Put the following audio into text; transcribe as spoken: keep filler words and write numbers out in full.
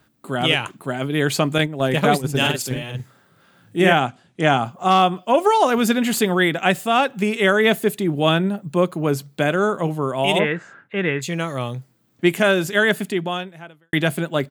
gravi- yeah. gravity or something. Like that, that was, was nuts, man. Yeah, yeah. Um, overall, it was an interesting read. I thought the Area fifty-one book was better overall. It is. It is. You're not wrong. Because Area fifty-one had a very definite, like,